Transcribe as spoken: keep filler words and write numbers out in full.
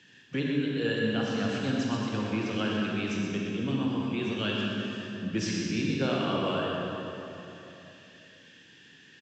Bin äh, das Jahr vierundzwanzig auf Lesereise gewesen, bin immer noch auf Lesereise, ein bisschen weniger, aber